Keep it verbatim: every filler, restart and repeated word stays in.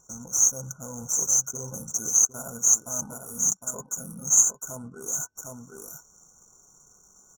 home for going to the flowers farmer in Alton, Cumbria, Cumbria.